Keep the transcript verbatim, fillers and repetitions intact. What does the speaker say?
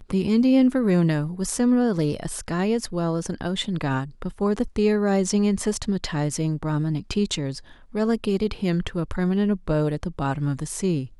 The Indian Varuna was similarly a sky as well as an ocean god before the theorizing and systematizing Brahmanic teachers relegated him to a permanent abode at the bottom of the sea.